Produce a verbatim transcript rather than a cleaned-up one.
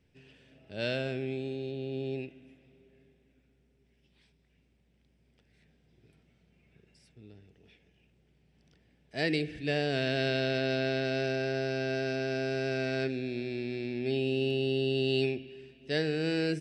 آمين. بسم الله الرحمن ألف لام ميم.